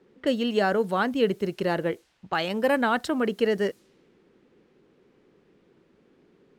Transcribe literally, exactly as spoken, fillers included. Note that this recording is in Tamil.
கையில் யாரோ வாந்தி எடுத்திருக்கிறார்கள். பயங்கர நாற்றம் அடிக்கிறது.